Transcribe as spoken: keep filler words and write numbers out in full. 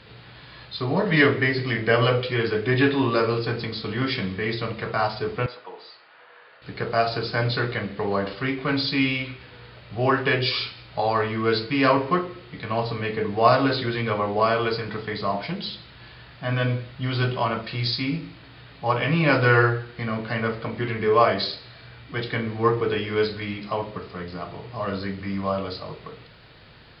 So what we have basically developed here is a digital level sensing solution based on capacitive principles. The capacitive sensor can provide frequency, voltage, or U S B output. You can also make it wireless using our wireless interface options, and then use it on a P C or any other you know kind of computing device which can work with a U S B output, for example, or a Zigbee wireless output.